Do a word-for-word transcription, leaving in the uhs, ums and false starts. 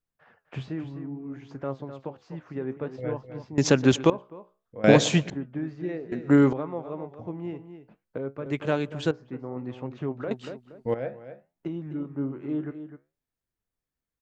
Tu sais, où c'était un centre sportif où il n'y avait pas de sport, piscine et salle de sport. Ouais. Ensuite, le deuxième, le vraiment, vraiment premier, euh, pas déclaré, tout ça, c'était dans des chantiers au black. Ouais. Et le, le, et le,